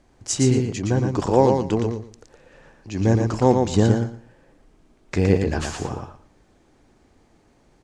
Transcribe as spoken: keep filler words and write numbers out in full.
tiers du même grand don, du même grand bien qu'est la foi.